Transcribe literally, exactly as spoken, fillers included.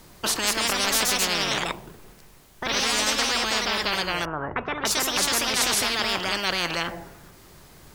കാണുന്നത്. അച്ഛൻ വിശ്വസിക്കുന്നറിയില്ല എന്നറിയില്ല